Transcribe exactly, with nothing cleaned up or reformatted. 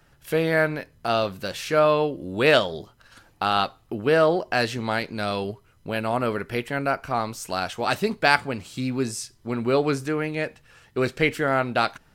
fan of the show, Will. Uh, Will, as you might know, went on over to patreon.com slash, well, I think back when he was, when Will was doing it, it was patreon dot com